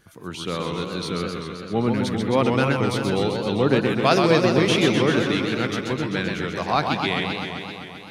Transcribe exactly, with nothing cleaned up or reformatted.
or so that is a woman who's going to go on to medical school, alerted. And by the way, the way she alerted the Canucks equipment manager at the hockey game